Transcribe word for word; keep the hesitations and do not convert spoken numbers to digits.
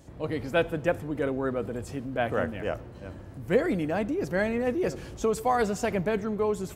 Okay, because that's the depth we got to worry about, that it's hidden back Correct. in there. Yeah, yeah. Very neat ideas, very neat ideas. So as far as the second bedroom goes, as